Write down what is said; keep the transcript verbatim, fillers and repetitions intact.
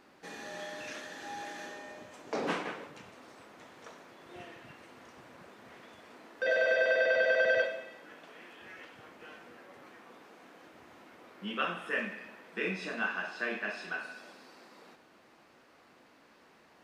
にばん線電車が発車いたします。